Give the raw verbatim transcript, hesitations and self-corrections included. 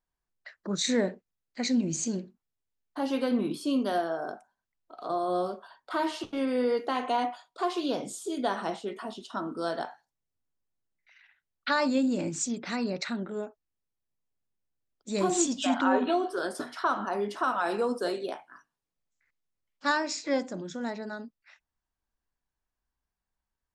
不是，她是女性。她是个女性的，呃，她是大概她是演戏的还是她是唱歌的？她也演戏，她也唱歌，演她是戏居多。演而优则唱还是唱而优则演啊？她是怎么说来着呢？